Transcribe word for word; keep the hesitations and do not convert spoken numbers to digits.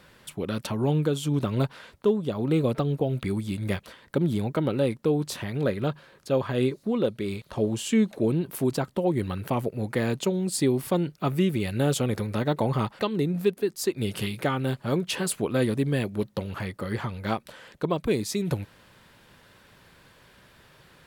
活啊 Taronga Zoo 等咧都有呢個燈光表演嘅。咁而我今日咧亦都請嚟啦，就係 Wullaby 圖書館負責多元文化服務嘅鍾少芬阿 Vivian 咧上嚟同大家講下今年 Vivid Sydney 期間咧響 Chatswood 咧有啲咩活動係舉行噶。咁啊，不如先同